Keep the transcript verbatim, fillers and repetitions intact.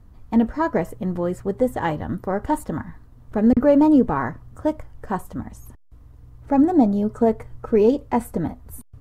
and a progress invoice with this item for a customer. From the gray menu bar, click Customers. From the menu, click Create Estimates.